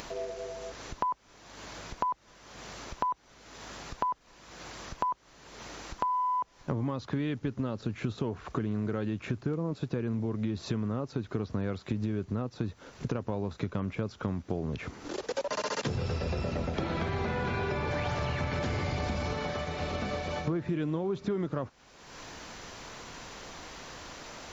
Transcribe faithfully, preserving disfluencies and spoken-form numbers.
В Москве пятнадцать часов, в Калининграде четырнадцать, Оренбурге семнадцать, Красноярске девятнадцать, Петропавловске-Камчатском полночь. В эфире новости, у микрофона